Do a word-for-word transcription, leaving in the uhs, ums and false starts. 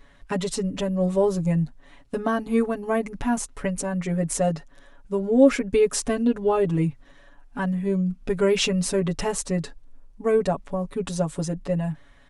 Adjutant General Wolzogen, the man who, when riding past Prince Andrew, had said, "The war should be extended widely," and whom Bagration so detested, rode up while Kutuzov was at dinner.